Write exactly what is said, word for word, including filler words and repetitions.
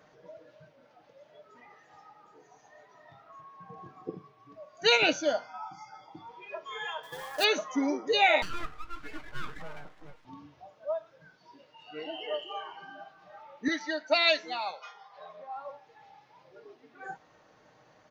Finish it. It's too big. Use your ties now.